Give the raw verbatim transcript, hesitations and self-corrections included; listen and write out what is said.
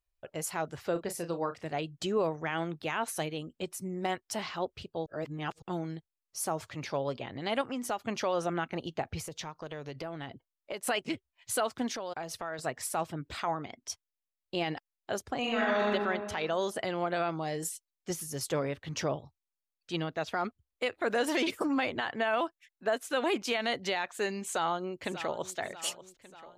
is how the focus of the work that I do around gaslighting, it's meant to help people earn their own self-control again. And I don't mean self-control as I'm not going to eat that piece of chocolate or the donut. It's like self-control as far as like self-empowerment. And I was playing around with different titles, and one of them was, This is a Story of Control. Do you know what that's from? It, for those of you who might not know, that's the way Janet Jackson's song Control song, starts. Song, control.